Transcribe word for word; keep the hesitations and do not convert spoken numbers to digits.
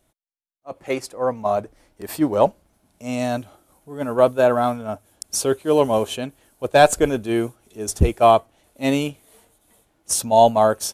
a paste or a mud, if you will. And we're going to rub that around in a circular motion. What that's going to do is take off any small marks